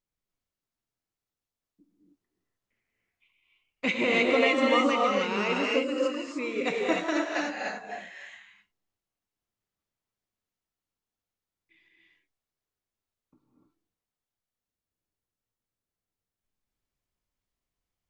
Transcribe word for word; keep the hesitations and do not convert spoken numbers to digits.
É, quando a É, esmola é esmola é demais, o povo demais, você desconfia. desconfia.